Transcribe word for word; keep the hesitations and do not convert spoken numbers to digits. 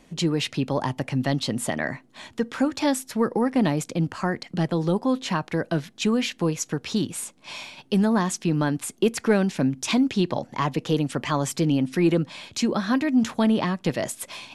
Jewish people at the convention center. The protests were organized in part by the local chapter of Jewish Voice for Peace. In the last few months, it's grown from ten people advocating for Palestinian freedom to one hundred twenty activists,